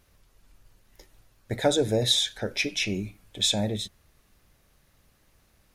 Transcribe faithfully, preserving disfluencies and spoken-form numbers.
Because of this, Curchichi decided to